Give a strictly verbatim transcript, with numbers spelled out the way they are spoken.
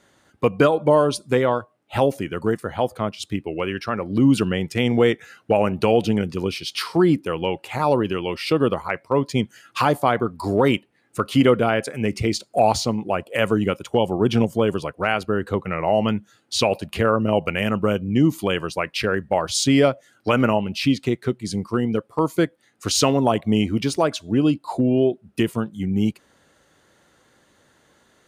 But Built Bars, they are healthy. They're great for health-conscious people, whether you're trying to lose or maintain weight while indulging in a delicious treat. They're low-calorie, they're low sugar, they're high-protein, high-fiber, great for keto diets, and they taste awesome like ever. You got the twelve original flavors like raspberry, coconut almond, salted caramel, banana bread, new flavors like cherry barcia, lemon almond cheesecake, cookies and cream. They're perfect for someone like me who just likes really cool, different, unique